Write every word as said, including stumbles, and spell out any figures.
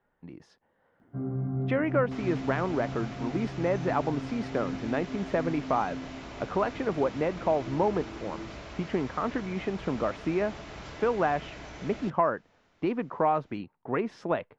seventies. Jerry Garcia's Round Records released Ned's album Seastones in nineteen seventy-five, a collection of what Ned calls moment forms, featuring contributions from Garcia, Phil Lesh, Mickey Hart, David Crosby, Grace Slick,